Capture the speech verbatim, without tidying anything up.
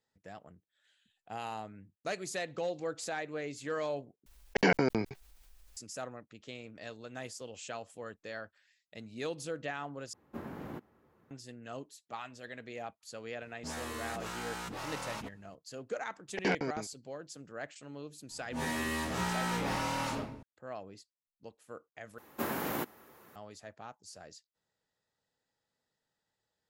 that one. Um, like we said, gold worked sideways. Euro and settlement became a nice little shelf for it there. And yields are down. What is bonds and notes? Bonds are going to be up. So we had a nice little rally here in the ten-year note. So good opportunity across the board. Some directional moves, some sideways moves, sideways. So, per always, look for every. Always hypothesize.